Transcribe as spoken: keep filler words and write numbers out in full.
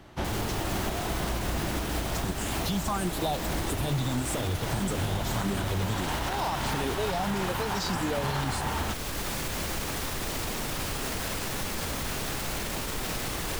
Do you find, like, depending on the song, it depends on how much time you have in the video? Oh, absolutely. I mean, I think this is the only